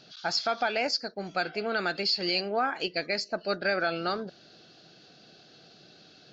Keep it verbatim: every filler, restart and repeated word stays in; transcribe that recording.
Es fa palès que compartim una mateixa llengua i que aquesta pot rebre el nom de